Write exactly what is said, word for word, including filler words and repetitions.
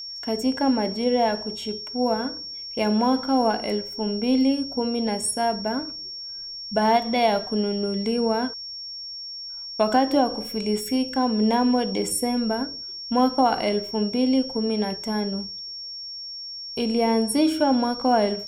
Katika majira ya kuchipua ya mwaka wa elfu mbili kumi na saba, baada ya kununuliwa, wakati wa kufilisika mnamo Desemba mwaka wa elfu mbili kumi na tano. Ilianzishwa mwaka wa elfu